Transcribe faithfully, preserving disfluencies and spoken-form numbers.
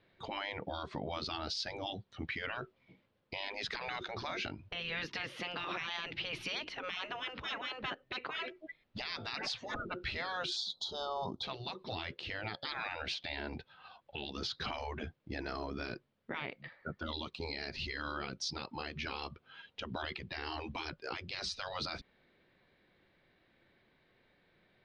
coin or if it was on a single computer. And he's come to a conclusion. They used a single high-end P C to mine the one point one Bitcoin? Yeah, that's what it appears to to look like here. Now, I don't understand all this code, you know, that, right. that they're looking at here. It's not my job to break it down, but I guess there was a